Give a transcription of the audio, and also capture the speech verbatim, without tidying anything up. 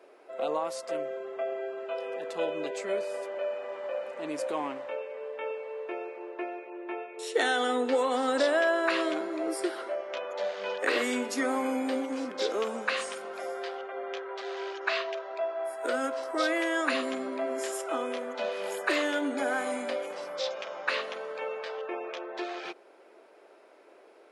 I lost him. I told him the truth, and he's gone. Shallow waters, age-old ghosts, footprints of their night.